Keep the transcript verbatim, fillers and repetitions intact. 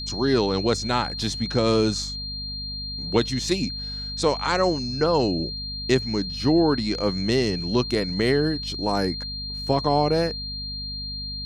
real and what's not just because what you see. So I don't know if majority of men look at marriage like fuck all that,